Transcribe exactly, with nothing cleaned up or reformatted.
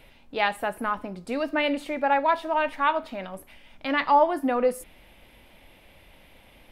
Yes, that's nothing to do with my industry, but I watch a lot of travel channels, and I always notice